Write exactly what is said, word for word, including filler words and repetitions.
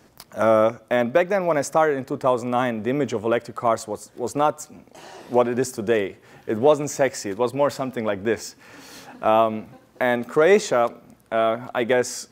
Uh, and back then, when I started in two thousand nine, the image of electric cars was, was not what it is today. It wasn't sexy. It was more something like this. Um, and Croatia, uh, I guess,